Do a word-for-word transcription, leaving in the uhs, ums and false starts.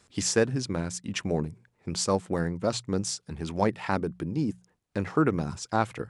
He said his Mass each morning, himself wearing vestments and his white habit beneath, and heard a Mass after.